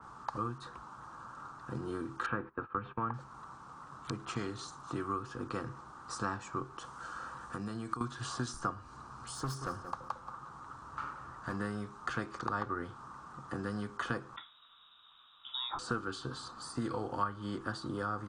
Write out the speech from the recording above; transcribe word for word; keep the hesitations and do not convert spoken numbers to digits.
rows, and you click the first one, which is the root again, slash root, and then you go to system, system, and then you click library, and then you click services, C O R E S E R V